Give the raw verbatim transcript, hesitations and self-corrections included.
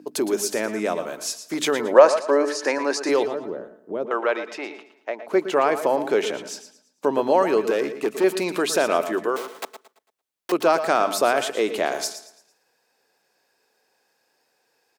to withstand the elements, featuring rust-proof stainless steel hardware, weather-ready teak, and quick-dry foam cushions. For Memorial Day, get fifteen percent off your Burrow dot com slash A cast.